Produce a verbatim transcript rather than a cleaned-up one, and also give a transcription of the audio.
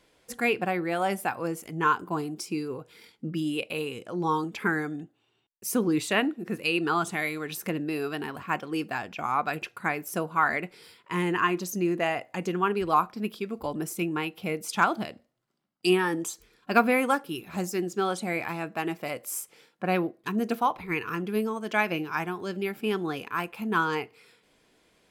It's great, but I realized that was not going to be a long-term solution because A, military, we're just going to move, and I had to leave that job. I cried so hard, and I just knew that I didn't want to be locked in a cubicle missing my kids' childhood. And I got very lucky. Husband's military, I have benefits, but I, I'm the default parent. I'm doing all the driving. I don't live near family. I cannot